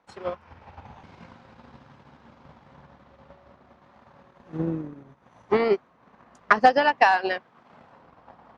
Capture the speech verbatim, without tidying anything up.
So, mm. Mm. Assaggia la carne.